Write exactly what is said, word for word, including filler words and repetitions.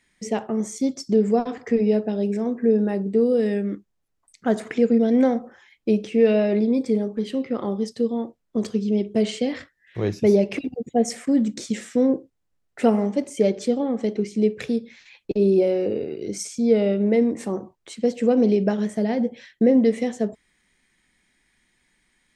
Ça incite de voir qu'il y a par exemple le McDo euh, à toutes les rues maintenant et que euh, limite j'ai l'impression qu'en restaurant entre guillemets pas cher, Oui, c'est bah, il y ça. a que les fast-food qui font enfin, en fait c'est attirant en fait aussi les prix et euh, si euh, même enfin je sais pas si tu vois mais les bars à salade même de faire sa